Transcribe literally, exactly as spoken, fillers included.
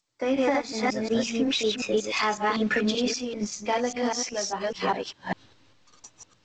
Data of these computers have been produced in Skalica, Slovakia.